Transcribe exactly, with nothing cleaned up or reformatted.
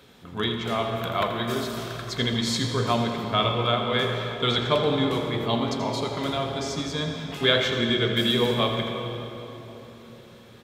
Great job with the outriggers. It's going to be super helmet compatible that way. There's a couple new Oakley helmets also coming out this season. We actually did a video of the